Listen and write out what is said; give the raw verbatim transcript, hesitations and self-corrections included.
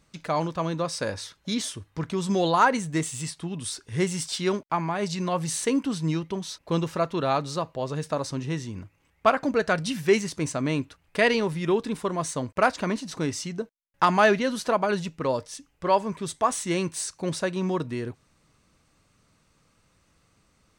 vertical no tamanho do acesso. Isso porque os molares desses estudos resistiam a mais de novecentos newtons quando fraturados após a restauração de resina. Para completar de vez esse pensamento, querem ouvir outra informação praticamente desconhecida? A maioria dos trabalhos de prótese provam que os pacientes conseguem morder